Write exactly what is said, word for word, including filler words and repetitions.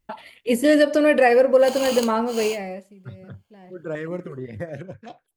इसलिए जब तुमने ड्राइवर बोला तो मेरे दिमाग में वही आया सीधे फ्लैश। वो ड्राइवर थोड़ी है यार।